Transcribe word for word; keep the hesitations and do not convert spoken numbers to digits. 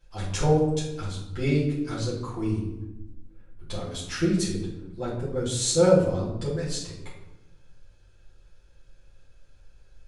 I talked as big as a queen, but I was treated like the most servile domestic.